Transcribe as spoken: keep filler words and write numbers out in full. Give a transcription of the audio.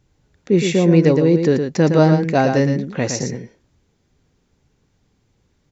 Please show me the way to Teban Garden Crescent.